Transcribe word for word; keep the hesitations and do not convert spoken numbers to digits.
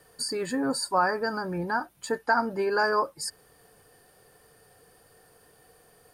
dosežejo svojega namena, če tam delajo iskreno.